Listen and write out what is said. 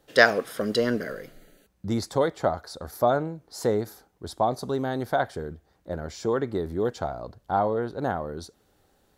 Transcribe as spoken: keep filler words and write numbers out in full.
Doubt from Danbury. These toy trucks are fun, safe, responsibly manufactured, and are sure to give your child hours and hours